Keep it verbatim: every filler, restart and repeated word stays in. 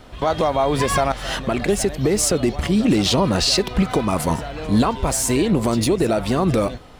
Malgré cette baisse des prix, les gens n'achètent plus comme avant. L'an passé, nous vendions de la viande